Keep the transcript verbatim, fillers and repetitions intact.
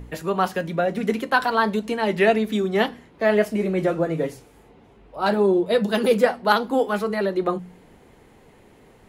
Guys, gue mas ganti baju. Jadi kita akan lanjutin aja reviewnya. Kalian lihat sendiri meja gue nih guys. Waduh, eh bukan meja, bangku maksudnya, lihat di bangku.